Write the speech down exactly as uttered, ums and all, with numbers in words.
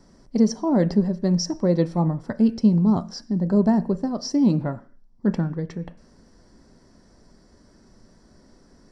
"It is hard to have been separated from her for eighteen months, and to go back without seeing her," returned Richard.